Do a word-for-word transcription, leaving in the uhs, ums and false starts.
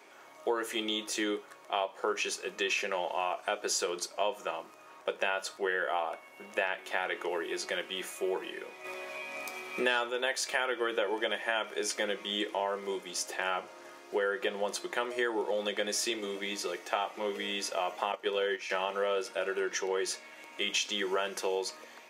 or if you need to uh, purchase additional uh, episodes of them. But that's where uh, that category is going to be for you. Now the next category that we're going to have is going to be our movies tab, where again, once we come here, we're only going to see movies like top movies, uh, popular genres, editor choice, H D rentals,